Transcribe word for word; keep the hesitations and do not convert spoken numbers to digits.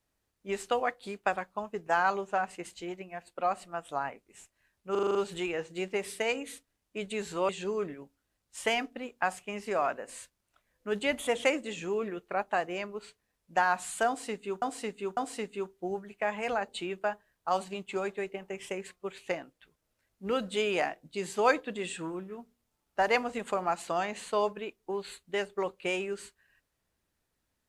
E estou aqui para convidá-los a assistirem às próximas lives, nos dias dezesseis e dezoito de julho, sempre às quinze horas. No dia dezesseis de julho, trataremos da ação civil, ação civil, ação civil pública relativa aos vinte e oito vírgula oitenta e seis por cento. No dia dezoito de julho, daremos informações sobre os desbloqueios